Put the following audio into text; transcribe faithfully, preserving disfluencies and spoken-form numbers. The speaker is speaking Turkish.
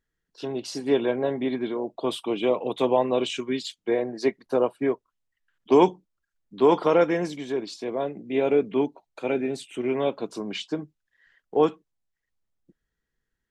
Kimliksiz yerlerinden biridir. O koskoca otobanları şu bu hiç beğenilecek bir tarafı yok. Doğu, Doğu Karadeniz güzel işte. Ben bir ara Doğu Karadeniz turuna katılmıştım. O